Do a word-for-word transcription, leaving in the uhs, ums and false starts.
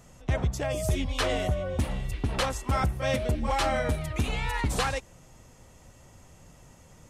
Every time you see me in, what's my favorite word? Why they